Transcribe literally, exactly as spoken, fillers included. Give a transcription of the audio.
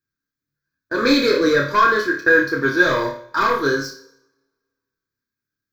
Immediately upon his return to Brazil, Alves